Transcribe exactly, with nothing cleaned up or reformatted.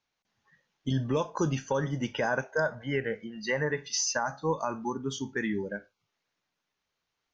Il blocco di fogli di carta viene in genere fissato al bordo superiore.